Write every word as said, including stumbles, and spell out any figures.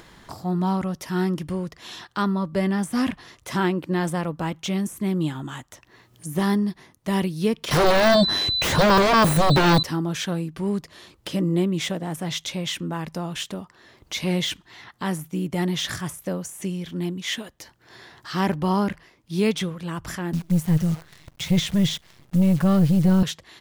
خمار و تنگ بود، اما به نظر تنگ نظر و بدجنس نمی آمد. زن در یک کلام چنان زیبا تماشایی بود که نمی شد ازش چشم برداشت و چشم از دیدنش خسته و سیر نمی شد. هر بار یه جور لبخند می زد و چشمش نگاهی داشت